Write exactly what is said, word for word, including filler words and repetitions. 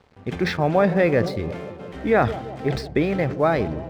একটু সময় হয়ে গেছে। Yeah, it's been a while.